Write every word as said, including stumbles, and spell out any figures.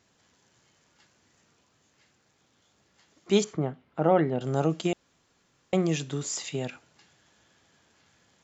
песня roller на руке я не жду сфер